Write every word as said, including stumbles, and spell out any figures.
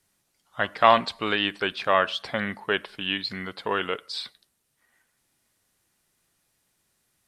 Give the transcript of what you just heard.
I can't believe they charge ten quid for using the toilets.